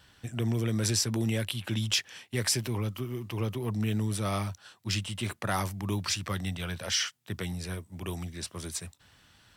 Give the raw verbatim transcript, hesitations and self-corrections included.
domluvili mezi sebou nějaký klíč, jak si tuhletu, tuhletu odměnu za užití těch práv budou případně dělit, až ty peníze budou mít k dispozici.